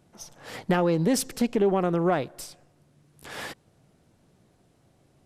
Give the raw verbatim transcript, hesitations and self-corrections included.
Now, in this particular one on the right,